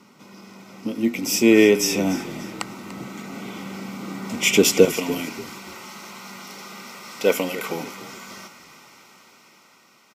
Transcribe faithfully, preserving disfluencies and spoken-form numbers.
You can see it's uh, it's just definitely definitely cool.